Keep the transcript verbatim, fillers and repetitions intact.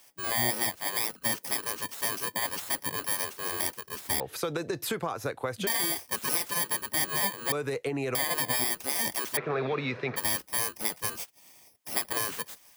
So the, the two parts to that question. Were there any at all? Secondly, what do you think?